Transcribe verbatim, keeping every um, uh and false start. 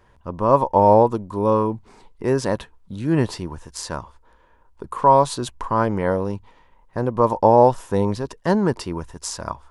Above all, the globe is at unity with itself. The cross is primarily and above all things at enmity with itself.